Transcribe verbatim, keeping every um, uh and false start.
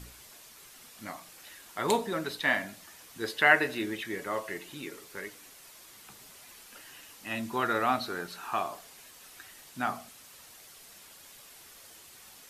Now, I hope you understand the strategy which we adopted here, correct? And got our answer as half. Now,